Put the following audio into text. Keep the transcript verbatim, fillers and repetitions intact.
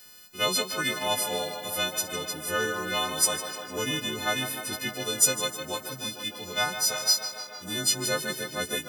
That was a pretty awful event to go through. Very early on, it was like, what do you do? How do you, because people then said, like, what could these people have accessed? The answer was everything, right? They